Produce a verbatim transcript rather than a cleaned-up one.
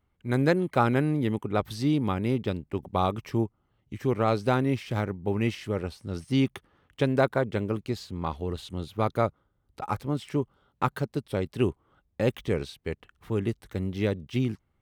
نندن کانن، ییٚمیُک لفظی معنی جنتُک باغ چھُ، یہِ چھُ رازدٲنہِ شہر بھوونیشورَس نزدیٖک چنداکا جنگل کِس ماحولَس منٛز واقعہ تہٕ اتھ منٛز چھُ اکھ ہتھ ژۄیتٔرہ ایکڑس پٮ۪ٹھ پھٔہلِتھ کنجیا جھیل۔